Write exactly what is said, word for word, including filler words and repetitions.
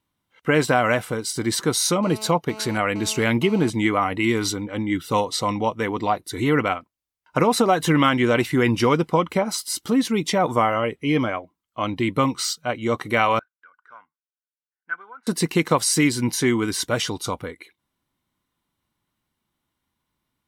praised our efforts to discuss so many topics in our industry and given us new ideas and, and new thoughts on what they would like to hear about. I'd also like to remind you that if you enjoy the podcasts, please reach out via our email on debunks at yokogawa dot com. Now, we wanted to kick off Season two with a special topic.